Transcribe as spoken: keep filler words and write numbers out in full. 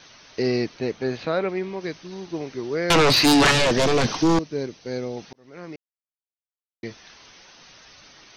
eh, te pensaba lo mismo que tú, como que bueno, sí, ya sacaron la scooter, pero por lo menos a mí